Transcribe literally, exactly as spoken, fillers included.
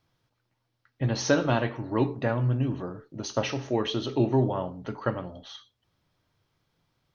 In a cinematic rope-down maneuver, the Special Forces overwhelm the criminals.